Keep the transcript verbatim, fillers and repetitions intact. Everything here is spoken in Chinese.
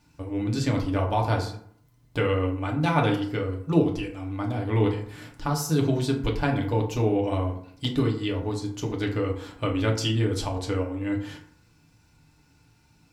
呃，我们之前有提到 Bottas 的蛮大的一个弱点啊，蛮大的一个弱点，他似乎是不太能够做呃一对一哦，或是做这个呃比较激烈的超车哦，因为